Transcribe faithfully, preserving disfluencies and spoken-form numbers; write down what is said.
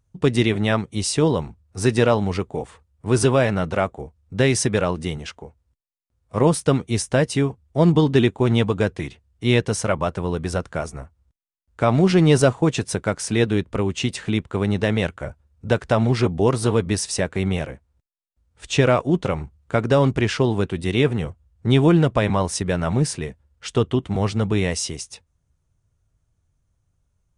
по деревням и селам, задирал мужиков, вызывая на драку, да и собирал денежку. Ростом и статью он был далеко не богатырь, и это срабатывало безотказно. Кому же не захочется как следует проучить хлипкого недомерка, да к тому же борзого без всякой меры. Вчера утром, когда он пришел в эту деревню, невольно поймал себя на мысли, что тут можно бы и осесть.